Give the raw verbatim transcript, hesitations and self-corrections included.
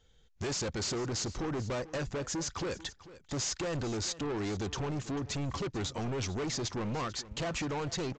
This episode is supported by F X's Clipped, the scandalous story of the twenty fourteen Clippers owner's racist remarks captured on tape